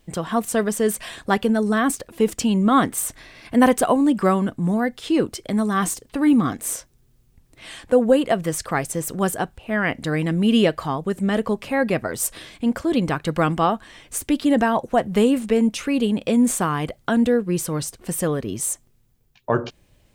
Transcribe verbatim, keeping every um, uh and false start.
mental health services like in the last fifteen months, and that it's only grown more acute in the last three months. The weight of this crisis was apparent during a media call with medical caregivers, including Doctor Brumbaugh, speaking about what they've been treating inside under-resourced facilities. Our